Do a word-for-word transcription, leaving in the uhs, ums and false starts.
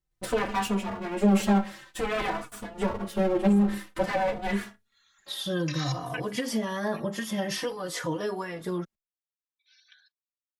突然他受伤等于入伤就要养很久，所以我就不太愿意。是的，我之前我之前试过球类，我也就